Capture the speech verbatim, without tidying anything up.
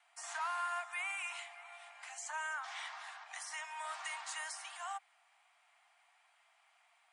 Sorry, 'cause I'm missing more than just your